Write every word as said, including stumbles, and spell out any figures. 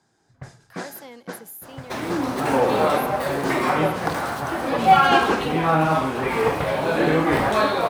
Carson is a senior. Oh.